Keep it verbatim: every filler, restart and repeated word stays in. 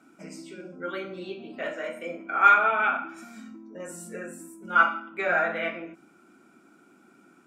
It's to really need, because I think, ah, this is not good, and